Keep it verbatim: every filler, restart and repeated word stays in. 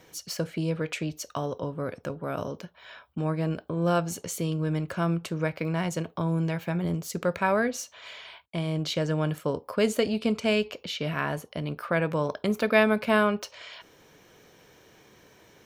Sophia retreats all over the world. Morgan loves seeing women come to recognize and own their feminine superpowers. And she has a wonderful quiz that you can take. She has an incredible Instagram account.